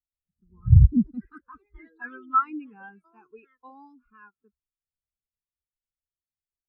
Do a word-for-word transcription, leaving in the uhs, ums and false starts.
and reminding us that we all have the